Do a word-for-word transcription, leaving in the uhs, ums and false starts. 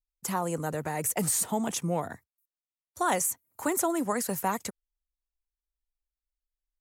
Italian leather bags, and so much more. Plus, Quince only works with factories.